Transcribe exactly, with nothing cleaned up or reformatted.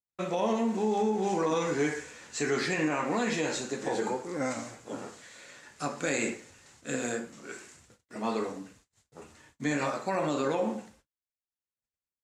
Bon boulanger, c'est le général Boulanger à cette époque. Voilà. Après, euh, la Madelon. Mais la, con la Madelon,